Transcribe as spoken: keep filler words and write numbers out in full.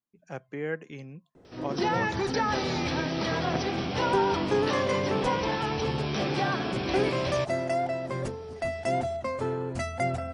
Appeared in almost endless.